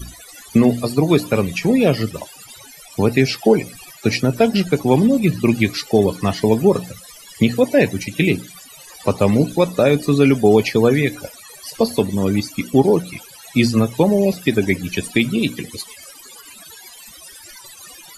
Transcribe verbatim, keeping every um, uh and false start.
Ну, а с другой стороны, чего я ожидал? В этой школе, точно так же, как во многих других школах нашего города, не хватает учителей. Потому хватаются за любого человека, способного вести уроки и знакомого с педагогической деятельностью.